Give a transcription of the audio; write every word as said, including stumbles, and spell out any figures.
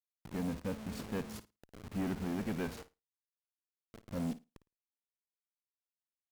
Goodness, that just fits beautifully. Look at this. Um,